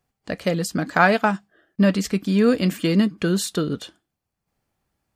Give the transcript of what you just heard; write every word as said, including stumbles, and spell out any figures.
der kaldes Makaira, når de skal give en fjende dødsstødet.